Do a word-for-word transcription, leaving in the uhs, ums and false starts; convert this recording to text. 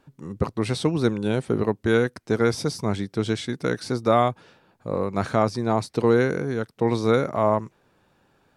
protože jsou země v Evropě, které se snaží to řešit a jak se zdá, nachází nástroje, jak to lze a